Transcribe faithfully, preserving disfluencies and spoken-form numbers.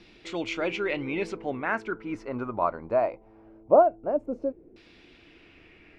cultural treasure and municipal masterpiece into the modern day. But that's the